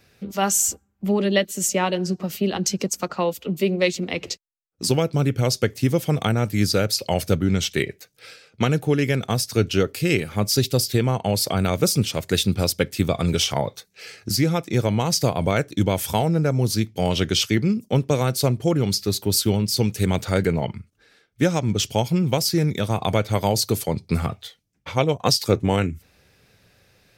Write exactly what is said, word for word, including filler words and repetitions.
Was wurde letztes Jahr denn super viel an Tickets verkauft und wegen welchem Act? Soweit mal die Perspektive von einer, die selbst auf der Bühne steht. Meine Kollegin Astrid Djurquet hat sich das Thema aus einer wissenschaftlichen Perspektive angeschaut. Sie hat ihre Masterarbeit über Frauen in der Musikbranche geschrieben und bereits an Podiumsdiskussionen zum Thema teilgenommen. Wir haben besprochen, was sie in ihrer Arbeit herausgefunden hat. Hallo Astrid, moin.